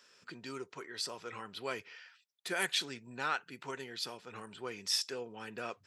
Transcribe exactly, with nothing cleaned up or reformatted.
you can do to put yourself in harm's way, to actually not be putting yourself in harm's way and still wind up